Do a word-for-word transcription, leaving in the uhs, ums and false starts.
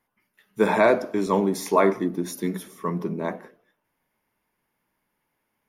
The head is only slightly distinct from the neck.